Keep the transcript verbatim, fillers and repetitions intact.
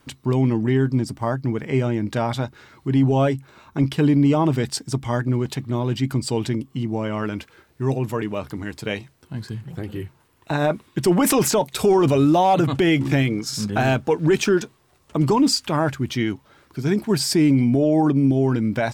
Bronagh Reardon is a partner with A I and Data with E Y, and Cillian Leonovitz is a partner with Technology Consulting E Y Ireland. You're all very welcome here today. Thanks, Steve. Thank you. Um, it's a whistle-stop tour of a lot of big things. Uh, but Richard, I'm going to start with you because I think we're seeing more and more investment